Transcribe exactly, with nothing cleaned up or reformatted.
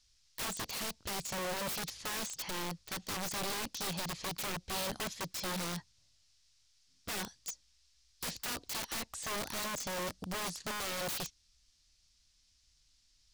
as it had beaten when he'd first heard that there was a likelihood of a job being offered to her. But if Doctor Axel Anton was the man she